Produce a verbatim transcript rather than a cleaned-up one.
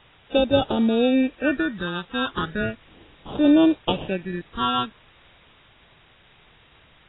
te ɖe amewo ŋu woɖo dɔwɔƒe abe cement, egli, power